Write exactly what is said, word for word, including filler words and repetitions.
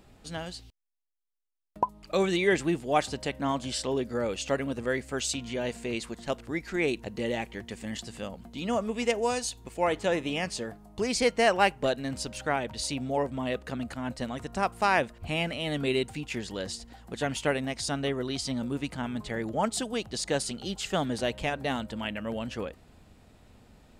Nose. Over the years, we've watched the technology slowly grow, starting with the very first C G I face, which helped recreate a dead actor to finish the film. Do you know what movie that was? Before I tell you the answer, please hit that like button and subscribe to see more of my upcoming content, like the top five hand-animated features list, which I'm starting next Sunday, releasing a movie commentary once a week discussing each film as I count down to my number one choice.